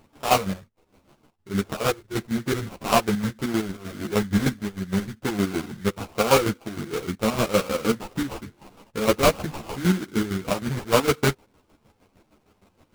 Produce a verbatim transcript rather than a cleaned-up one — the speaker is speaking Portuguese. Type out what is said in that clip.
claro, né? Ele fala muito orientado, muito ambíguo, muito metafórico, então é, é difícil. Eu até assisti, a minha jovem até